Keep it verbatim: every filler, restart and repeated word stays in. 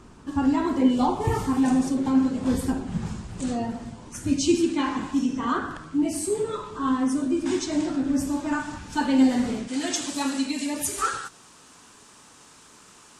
Parliamo dell'opera, parliamo soltanto di questa eh, specifica attività. Nessuno ha esordito dicendo che quest'opera fa bene all'ambiente. Noi ci occupiamo di biodiversità.